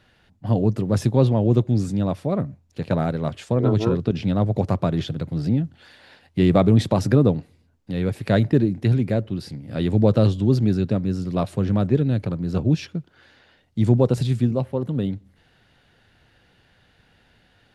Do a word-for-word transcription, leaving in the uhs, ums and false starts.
Uma outra, vai ser quase uma outra cozinha lá fora, que é aquela área lá de fora, né? Vou tirar ela Aham. todinha lá, vou cortar a parede também da cozinha. E aí vai abrir um espaço grandão. E aí vai ficar inter- interligado tudo assim. Aí eu vou botar as duas mesas. Eu tenho a mesa lá fora de madeira, né? Aquela mesa rústica. E vou botar essa de vidro lá fora também.